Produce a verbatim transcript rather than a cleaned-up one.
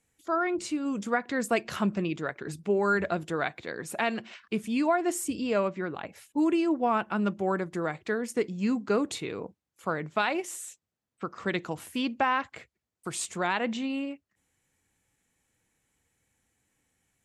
referring to directors like company directors, board of directors. And if you are the C E O of your life, who do you want on the board of directors that you go to for advice, for critical feedback, for strategy?